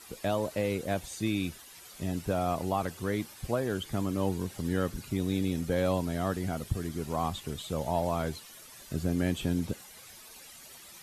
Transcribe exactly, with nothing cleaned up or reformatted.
L A F C. And uh, a lot of great players coming over from Europe, and Chiellini and Bale, and they already had a pretty good roster. So all eyes, as I mentioned,